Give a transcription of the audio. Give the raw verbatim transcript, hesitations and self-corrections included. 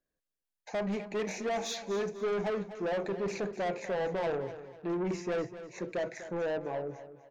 Planhigyn lluosflwydd dwyhoedlog ydy llygad llo mawr, neu weithiau llygad llo mawr.